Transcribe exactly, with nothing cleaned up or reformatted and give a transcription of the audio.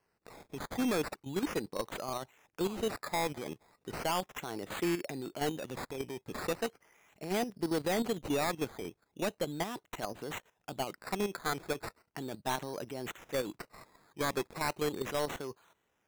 His two most recent books are Asia's Cauldron, The South China Sea and the End of a Stable Pacific, and The Revenge of Geography, What the Map Tells Us About Coming Conflicts and the Battle Against Fate. Robert Kaplan is also